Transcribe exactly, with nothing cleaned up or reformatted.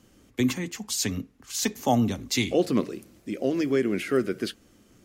並且促成釋放人質。Ultimately, the only way to ensure that this